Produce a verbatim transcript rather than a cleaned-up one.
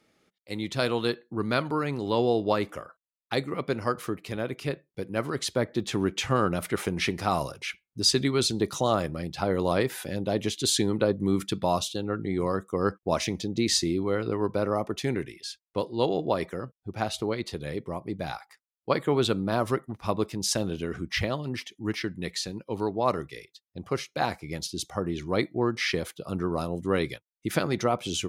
and you titled it Remembering Lowell Weicker. I grew up in Hartford, Connecticut, but never expected to return after finishing college. The city was in decline my entire life, and I just assumed I'd move to Boston or New York or Washington, D C, where there were better opportunities. But Lowell Weicker, who passed away today, brought me back. Weicker was a maverick Republican senator who challenged Richard Nixon over Watergate and pushed back against his party's rightward shift under Ronald Reagan. He finally dropped his